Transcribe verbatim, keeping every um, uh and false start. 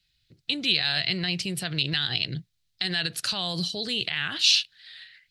India in nineteen seventy-nine, and that it's called Holy Ash.